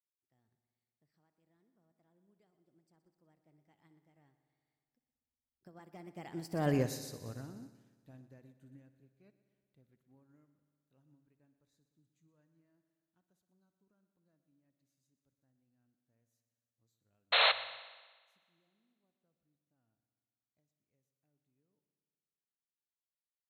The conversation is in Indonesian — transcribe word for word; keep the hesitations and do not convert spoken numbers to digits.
ke, kekhawatiran bahwa terlalu mudah untuk mencabut kewarganegaraan negara kewarganegaraan Australia seseorang, dan dari dunia kriket David Warner telah memberikan persetujuannya atas pengaturan penggantinya di sisi pertandingan tes Australia. Sekian warta berita S B S Audio.